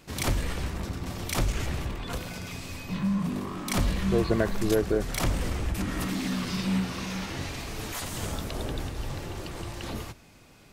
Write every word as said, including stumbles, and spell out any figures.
There's an X P right there.